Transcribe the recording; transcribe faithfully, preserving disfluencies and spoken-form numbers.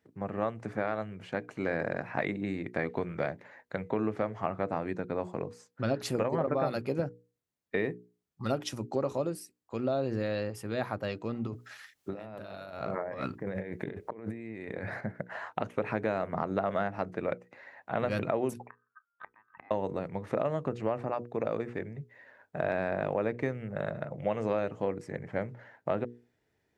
اتمرنت فعلا بشكل حقيقي تايكوندو يعني. كان كله فاهم حركات عبيطة كده وخلاص. مالكش في برغم الكورة على بقى فكرة على كده؟ ايه. مالكش في الكورة خالص، كلها زي سباحة تايكوندو لا انت؟ لا أنا ولا- يمكن الكورة دي أكتر حاجة معلقة معايا لحد دلوقتي. أنا في بجد؟ الأول، اه والله ما في الأول أنا كنتش بعرف ألعب كورة أوي فاهمني. آه ولكن آه وأنا صغير خالص يعني فاهم.